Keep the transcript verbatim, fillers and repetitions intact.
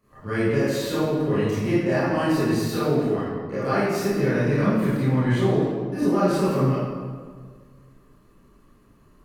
Right, that's so important. To get that mindset is so important. If I sit there and I think I'm fifty-one years old, there's a lot of stuff I'm not